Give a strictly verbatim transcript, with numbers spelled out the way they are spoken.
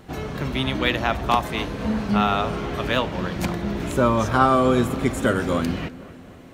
convenient way to have coffee uh, available right now. So how is the Kickstarter going?